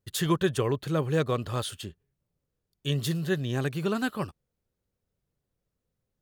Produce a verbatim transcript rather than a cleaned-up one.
କିଛି ଗୋଟେ ଜଳୁଥିଲା ଭଳିଆ ଗନ୍ଧ ଆସୁଚି । ଇଞ୍ଜିନ୍‌ରେ ନିଆଁ ଲାଗିଗଲା ନା କ'ଣ?